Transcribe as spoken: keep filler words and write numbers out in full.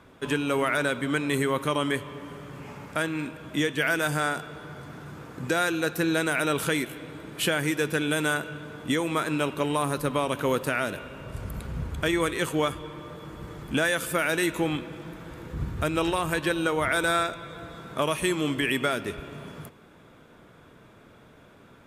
جل وعلا بمنه وكرمه أن يجعلها دالة لنا على الخير، شاهدة لنا يوم أن نلقى الله تبارك وتعالى. أيها الإخوة، لا يخفى عليكم أن الله جل وعلا رحيم بعباده،